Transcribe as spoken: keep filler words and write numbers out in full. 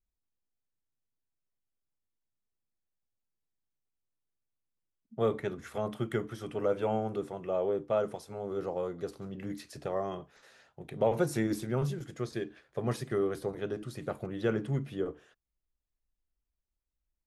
Ouais, ok, donc tu feras un truc euh, plus autour de la viande, enfin de la, ouais, pas forcément euh, genre euh, gastronomie de luxe, et cetera. Ok, bah en fait c'est c'est bien aussi parce que tu vois, c'est, enfin moi je sais que restaurant grillé et tout, c'est hyper convivial et tout, et puis euh,